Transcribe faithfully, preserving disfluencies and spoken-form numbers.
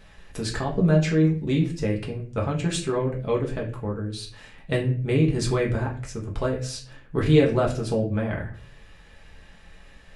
With complimentary leave-taking, the hunter strode out of headquarters and made his way back to the place where he had left his old mare.